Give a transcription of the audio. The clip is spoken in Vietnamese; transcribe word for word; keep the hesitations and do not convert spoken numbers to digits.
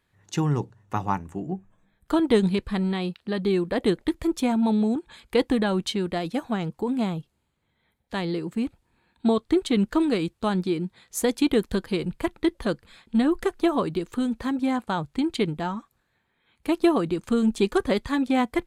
Châu Lục và Hoàn Vũ. Con đường hiệp hành này là điều đã được Đức Thánh Cha mong muốn kể từ đầu triều đại Giáo hoàng của Ngài. Tài liệu viết, một tiến trình công nghị toàn diện sẽ chỉ được thực hiện cách đích thực nếu các giáo hội địa phương tham gia vào tiến trình đó. Các giáo hội địa phương chỉ có thể tham gia cách